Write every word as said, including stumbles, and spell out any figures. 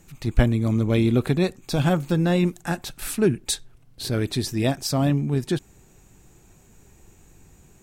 depending on the way you look at it, to have the name at flute. So it is the at sign with just